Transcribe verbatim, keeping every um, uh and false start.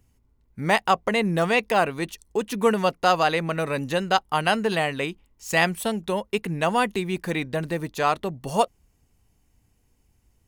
ਮੈਂ ਆਪਣੇ ਨਵੇਂ ਘਰ ਵਿੱਚ ਉੱਚ ਗੁਣਵੱਤਾ ਵਾਲੇ ਮਨੋਰੰਜਨ ਦਾ ਆਨੰਦ ਲੈਣ ਲਈ ਸੈਮਸੰਗ ਤੋਂ ਇੱਕ ਨਵਾਂ ਟੀ ਵੀ ਖ਼ਰੀਦਣ ਦੇ ਵਿਚਾਰ ਤੋਂ ਬਹੁਤ